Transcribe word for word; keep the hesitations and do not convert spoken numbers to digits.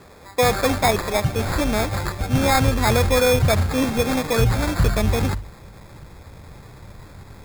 purple cypress সিস্টেমে নিয়ে আমি ভালো করে প্র্যাকটিস যেখানে করেছিলাম সেখানটারই